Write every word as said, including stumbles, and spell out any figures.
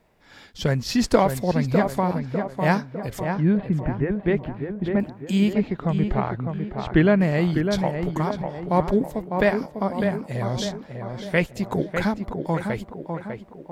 Så en sidste opfordring en sidste herfra, herfra er at få givet sin billet væk, hvis man ikke kan komme i parken. Spillerne er i et travlt program og har brug for hver og en af os. Rigtig god kamp og rigtig